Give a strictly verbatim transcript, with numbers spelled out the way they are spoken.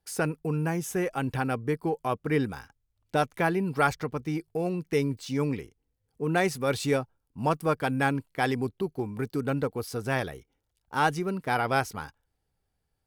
सन् उन्नाइस सय अन्ठानब्बेको अप्रिलमा तत्कालीन राष्ट्रपति ओङ तेङ चियोङले उन्नाइस वर्षीय मतवकन्नान कालिमुत्तूको मृत्युदण्डको सजायलाई आजीवन कारावासमा